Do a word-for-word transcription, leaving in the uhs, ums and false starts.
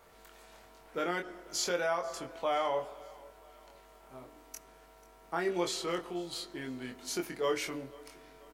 They don't set out to plough uh, aimless circles in the Pacific Ocean